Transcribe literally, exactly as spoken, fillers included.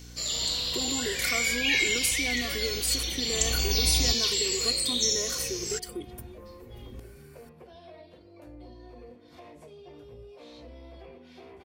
Pendant les travaux, l'océanarium circulaire et l'océanarium rectangulaire furent détruits.